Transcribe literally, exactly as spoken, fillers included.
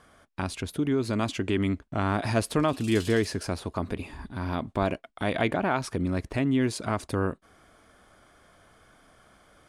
Astra Studios and Astra Gaming uh, has turned out to be a very successful company. Uh, but I, I gotta ask, I mean, like ten years after